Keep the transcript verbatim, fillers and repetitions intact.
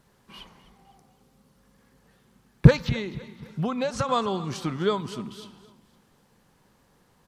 Peki bu ne zaman olmuştur biliyor musunuz?